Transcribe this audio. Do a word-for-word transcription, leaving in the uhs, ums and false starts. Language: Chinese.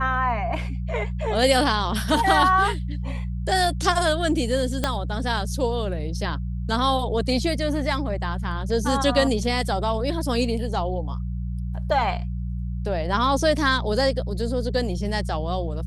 哎、欸，我在钓他哦。对啊，但是他的问题真的是让我当下错愕了一下，然后我的确就是这样回答他，就是就跟你现在找到我，因为他从一零四找我嘛。对对，然后所以他我在我就说就跟你现在找我我的